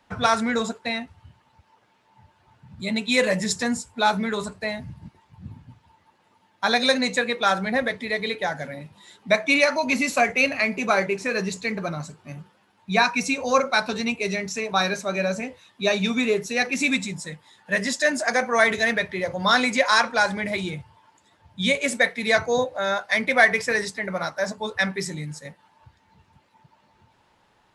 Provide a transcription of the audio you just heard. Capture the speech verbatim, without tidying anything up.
Plasmid हो सकते हैं, यानी कि ये रेजिस्टेंस प्लाज्मिड हो सकते हैं। अलग अलग नेचर के प्लाज्मिड हैं। बैक्टीरिया के लिए क्या कर रहे हैं, बैक्टीरिया को किसी सर्टेन एंटीबायोटिक से रेजिस्टेंट बना सकते हैं, या किसी और पैथोजेनिक एजेंट से, वायरस वगैरह से, या यूवी रेज से, या किसी भी चीज से रेजिस्टेंस अगर प्रोवाइड करें बैक्टीरिया को। मान लीजिए आर प्लाज्मिड है, ये ये इस बैक्टीरिया को एंटीबायोटिक से रेजिस्टेंट बनाता है, सपोज एम्पिसिलिन से।